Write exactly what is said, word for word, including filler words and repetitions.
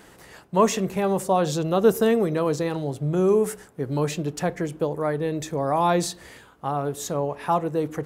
Motion camouflage is another thing. We know as animals move, we have motion detectors built right into our eyes. Uh, so how do they protect